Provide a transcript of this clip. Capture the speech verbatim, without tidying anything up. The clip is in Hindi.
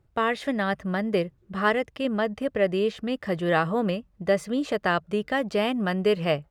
पार्श्वनाथ मंदिर भारत के मध्य प्रदेश में खजुराहो में दसवीं शताब्दी का जैन मंदिर है।